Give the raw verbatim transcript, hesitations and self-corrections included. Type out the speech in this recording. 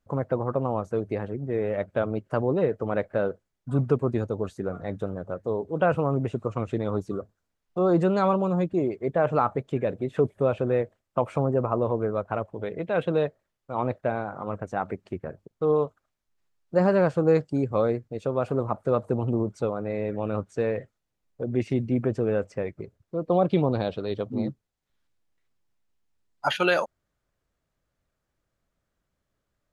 এরকম একটা ঘটনাও আছে ঐতিহাসিক, যে একটা মিথ্যা বলে তোমার একটা যুদ্ধ প্রতিহত করছিলেন একজন নেতা, তো ওটা আসলে অনেক বেশি প্রশংসনীয় হয়েছিল। তো এই জন্য আমার মনে হয় কি, এটা আসলে আপেক্ষিক আর কি, সত্য আসলে সবসময় যে ভালো হবে বা খারাপ হবে এটা আসলে অনেকটা আমার কাছে আপেক্ষিক আর কি। তো দেখা যাক আসলে কি হয়। এসব আসলে ভাবতে ভাবতে বন্ধু বুঝছো মানে মনে হচ্ছে বেশি ডিপে চলে যাচ্ছে আর কি। তো তোমার কি মনে হয় আসলে এইসব নিয়ে? আসলে